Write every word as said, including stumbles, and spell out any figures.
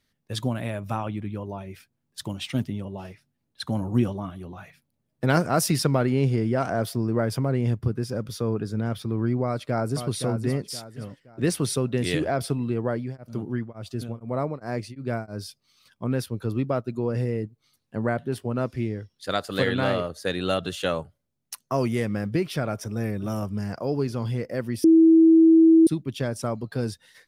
that's going to add value to your life. It's going to strengthen your life. It's going to realign your life. And I, I see somebody in here. Y'all absolutely right. Somebody in here put this episode as an absolute rewatch, guys. This was so dense. This was so dense. You absolutely are right. You have to rewatch this one. What I want to ask you guys on this one, because we about to go ahead and wrap this one up here. Shout out to Larry Love. Said he loved the show. Oh yeah, man. Big shout out to Larry Love, man. Always on here every super chats out, because